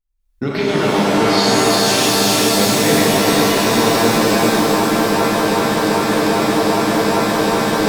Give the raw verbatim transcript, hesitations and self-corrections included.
Looking around this